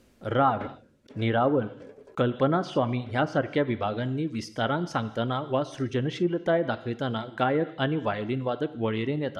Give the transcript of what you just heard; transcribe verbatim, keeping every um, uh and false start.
राग, निरावल, कल्पनास्वामी ह्या सारक्या विभागांनी विस्तारान सांगतना वा सृजनशीलताय दाखयतना गायक आनी व्हायोलीन वादक वळेरेंत येतात.